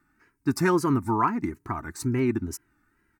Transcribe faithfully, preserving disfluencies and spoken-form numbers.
Details on the variety of products made in the